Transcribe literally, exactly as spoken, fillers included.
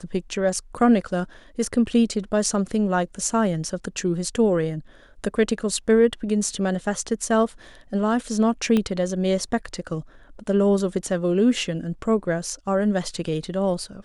the picturesque chronicler is completed by something like the science of the true historian. The critical spirit begins to manifest itself, and life is not treated as a mere spectacle, but the laws of its evolution and progress are investigated also.